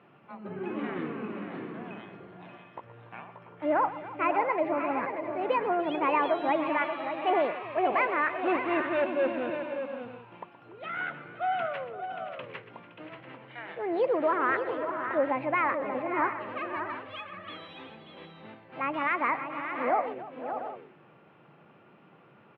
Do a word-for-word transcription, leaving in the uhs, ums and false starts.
哎呦，他还真的没说错呢，随便投入什么材料都可以是吧？嘿嘿，我有办法。用泥土多好啊，就算失败了也不心疼。拉下拉伞，哎呦，哎呦。